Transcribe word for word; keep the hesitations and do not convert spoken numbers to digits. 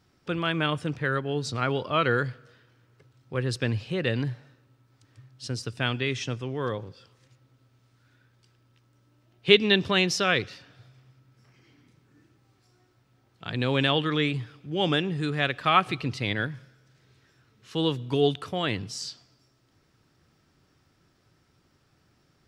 Open my mouth in parables, and I will utter what has been hidden since the foundation of the world. Hidden in plain sight. I know an elderly woman who had a coffee container full of gold coins.